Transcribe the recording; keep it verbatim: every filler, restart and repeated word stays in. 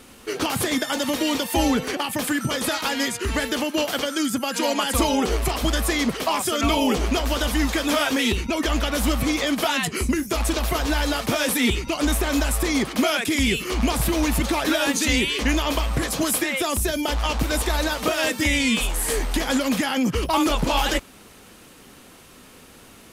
Can't say that I never born the fool. Out for three points at Alex. Red Devil won't ever lose if I draw my tool. Fuck with the team, Arsenal. Not one of you can hurt me. No young gunners with heat in bands. Moved up to the front line like Percy. Don't understand that's T, murky. Must feel if you can't learn G. You're nothing but pits with sticks. I'll send man up in the sky like birdies. Get along gang, I'm not part of the